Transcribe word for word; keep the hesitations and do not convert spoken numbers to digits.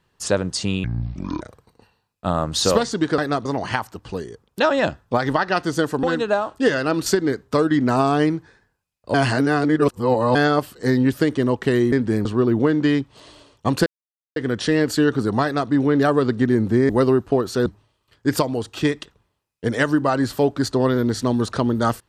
seventeen. Um, so especially because I don't have to play it. No, yeah. Like if I got this information, point it out. Yeah, and I'm sitting at thirty-nine, and now I need to throw a half, and you're thinking, okay, and then it's really windy. I'm t- taking a chance here because it might not be windy. I'd rather get in there. Weather report said it's almost kick, and everybody's focused on it, and this number's coming down.